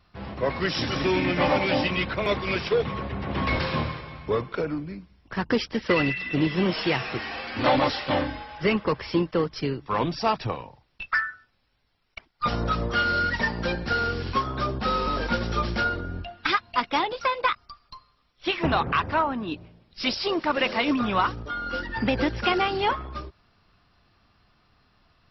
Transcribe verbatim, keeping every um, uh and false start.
隠し層の水虫に科学の書。わかるね。隠し層に効く水虫薬。ナマスタン。全国浸透中。from サトウ。あ、赤鬼さんだ。皮膚の赤鬼、湿疹かぶれかゆみにはベトつかないよ。